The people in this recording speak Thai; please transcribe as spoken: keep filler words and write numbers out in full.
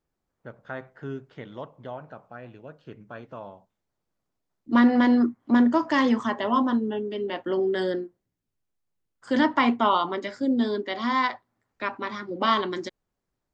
แบบใครคือเข็นรถย้อนกลับไปหรือว่าเข็นไปต่อมันมันมันก็ไกลอยู่ค่ะแต่ว่ามันมันเป็นแบบลงเนินคือถ้าไปต่อมันจะขึ้นเนินแต่ถ้ากลับมาทางหมู่บ้านแล้วมันจะ